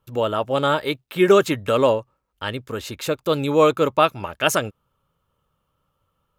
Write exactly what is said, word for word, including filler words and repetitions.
बॉलापोंदा एक किडो चिड्डलो आनी प्रशिक्षक तो निवळ करपाक म्हाका सांगतालो.